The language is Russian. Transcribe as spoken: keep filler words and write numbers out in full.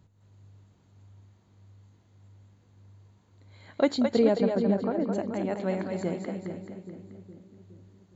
Очень приятно познакомиться, а я твоя хозяйка.